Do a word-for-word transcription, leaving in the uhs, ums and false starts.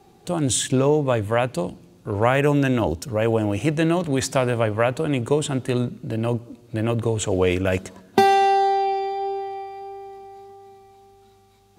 And slow vibrato right on the note, right? When we hit the note, we start the vibrato and it goes until the note, the note goes away, like.